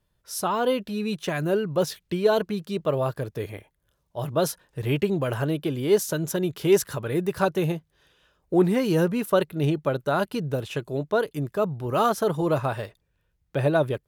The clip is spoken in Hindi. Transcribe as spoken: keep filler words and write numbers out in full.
सारे टीवी चैनल बस टी आर पी की परवाह करते हैं और बस रेटिंग बढ़ाने के लिए सनसनीखेज़ खबरें दिखाते हैं। उन्हें यह भी फ़र्क नहीं पड़ता कि दर्शकों पर इनका बुरा असर हो रहा है। पहला व्यक्ति